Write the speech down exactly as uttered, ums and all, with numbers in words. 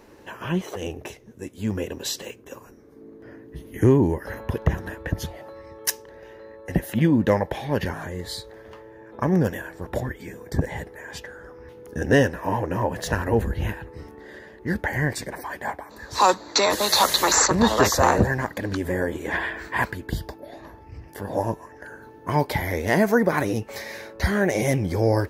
Now, I think that you made a mistake, Dylan. You are going to put down that pencil. And if you don't apologize, I'm going to report you to the headmaster. And then, oh no, it's not over yet. Your parents are going to find out about this. How dare they talk to my son like that? Say, they're not going to be very uh, happy people for long. Okay, everybody, turn in your